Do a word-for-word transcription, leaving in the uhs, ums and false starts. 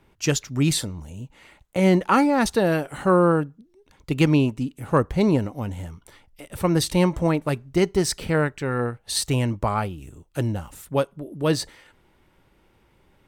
just recently, and I asked uh, her to give me the her opinion on him from the standpoint, like, did this character stand by you enough? What was